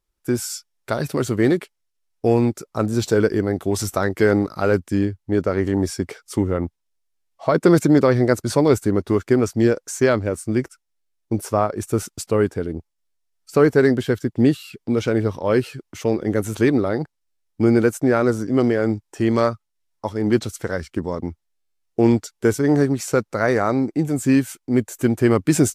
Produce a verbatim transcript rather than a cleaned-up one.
Das ist gar nicht mal so wenig. Und an dieser Stelle eben ein großes Danke an alle, die mir da regelmäßig zuhören. Heute möchte ich mit euch ein ganz besonderes Thema durchgehen, das mir sehr am Herzen liegt. Und zwar ist das Storytelling. Storytelling beschäftigt mich und wahrscheinlich auch euch schon ein ganzes Leben lang. Nur in den letzten Jahren ist es immer mehr ein Thema, auch im Wirtschaftsbereich geworden. Und deswegen habe ich mich seit drei Jahren intensiv mit dem Thema Business